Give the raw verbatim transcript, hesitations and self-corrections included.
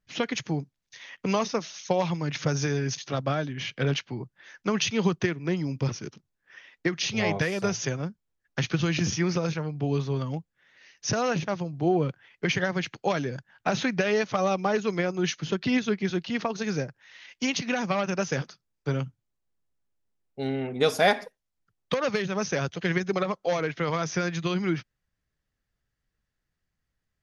Só que, tipo, a nossa forma de fazer esses trabalhos era, tipo, não tinha roteiro nenhum, parceiro. Eu tinha a ideia da Nossa. cena, as pessoas diziam se elas achavam boas ou não. Se elas achavam boa, eu chegava, tipo, olha, a sua ideia é falar mais ou menos tipo, isso aqui, isso aqui, isso aqui, fala o que você quiser. E a gente gravava até dar certo, entendeu? Hum, deu certo? Toda vez dava certo, só que às vezes demorava horas pra gravar uma cena de dois minutos.